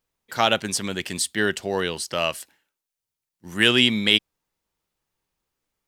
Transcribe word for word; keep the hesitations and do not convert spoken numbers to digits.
caught up in some of the conspiratorial stuff really make